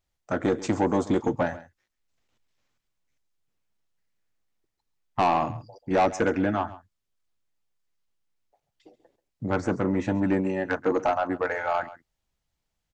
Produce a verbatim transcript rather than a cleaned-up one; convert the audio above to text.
ताकि अच्छी photos click हो पाए। हाँ, याद से रख लेना। घर से परमिशन भी लेनी है, घर पे बताना भी पड़ेगा।